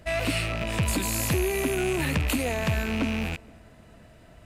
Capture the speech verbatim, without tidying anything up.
to see you again.